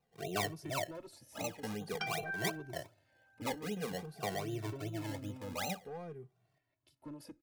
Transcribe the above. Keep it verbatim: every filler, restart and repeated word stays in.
Você explora o sistema de toda. Por exemplo, então, sei lá, um laboratório que quando você